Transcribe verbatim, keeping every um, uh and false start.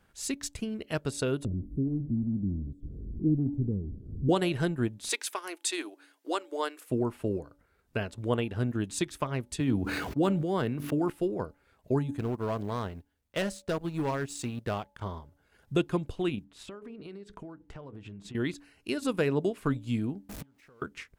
sixteen episodes and four D V Ds. Order today. one eight hundred, six five two, one one four four. That's one eight hundred, six five two, one one four four. Or you can order online, S W R C dot com. The complete Serving in His Court television series is available for you, your church,